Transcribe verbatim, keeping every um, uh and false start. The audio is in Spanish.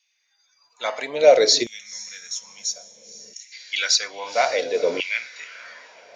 La primera recibe el nombre de sumisa y la segunda el de dominante.